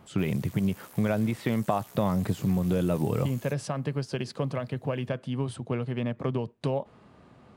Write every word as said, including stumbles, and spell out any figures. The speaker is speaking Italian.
studenti, quindi un grandissimo impatto anche sul mondo del lavoro. Sì, interessante questo riscontro anche qualitativo su quello che viene prodotto